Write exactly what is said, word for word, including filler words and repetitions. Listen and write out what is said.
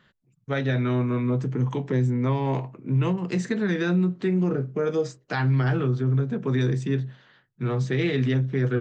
Vaya, no, no, no te preocupes, no, no, es que en realidad no tengo recuerdos tan malos. Yo no te podría decir, no sé, el día que